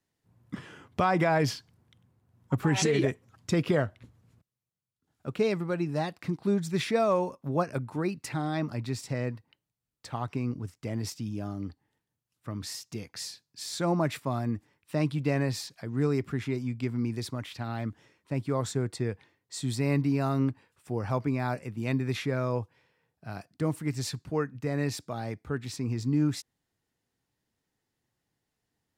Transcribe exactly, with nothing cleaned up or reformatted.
Bye, guys. Appreciate it. Take care. Okay, everybody, that concludes the show. What a great time I just had talking with Dennis DeYoung from Styx. So much fun. Thank you, Dennis. I really appreciate you giving me this much time. Thank you also to Suzanne DeYoung for helping out at the end of the show. Uh, don't forget to support Dennis by purchasing his new